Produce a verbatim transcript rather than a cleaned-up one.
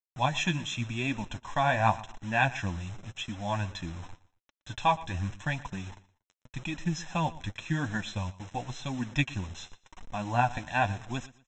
Why shouldn't she be able to cry out naturally if she wanted to, to talk to him frankly, to get his help to cure herself of what was so ridiculous by laughing at it with